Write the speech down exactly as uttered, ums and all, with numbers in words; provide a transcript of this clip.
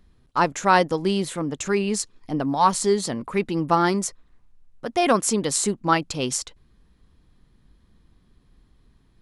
I've tried the leaves from the trees and the mosses and creeping vines, but they don't seem to suit my taste.